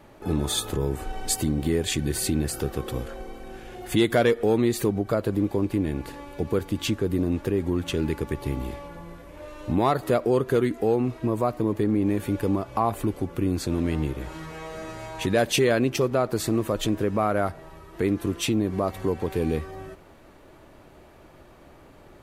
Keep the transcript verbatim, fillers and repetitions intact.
un ostrov, stingher și de sine stătător. Fiecare om este o bucată din continent, o părticică din întregul cel de căpetenie. Moartea oricărui om mă vacă-mă pe mine, fiindcă mă aflu cuprins în omenire. Și de aceea niciodată să nu faci întrebarea: pentru cine bat clopotele?